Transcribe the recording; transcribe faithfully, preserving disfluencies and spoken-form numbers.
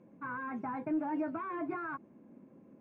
डाल्टनगंज बाजार